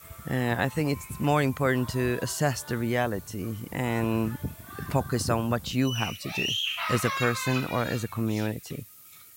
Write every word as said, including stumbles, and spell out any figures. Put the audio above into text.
Uh, I think it's more important to assess the reality and focus on what you have to do as a person or as a community.